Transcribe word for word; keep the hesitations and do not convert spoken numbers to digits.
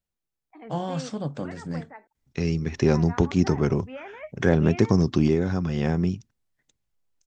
Ah, Sí,そうだったんでbueno,すね。pues ac- E investigando un hagamos poquito, planes. pero ¿Vienes? realmente ¿Vienes? cuando tú llegas a Miami,